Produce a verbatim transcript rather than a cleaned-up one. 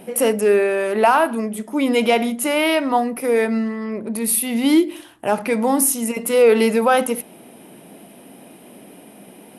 Cette euh, là, donc du coup inégalité, manque euh, de suivi, alors que bon, s'ils étaient, euh, les devoirs étaient faits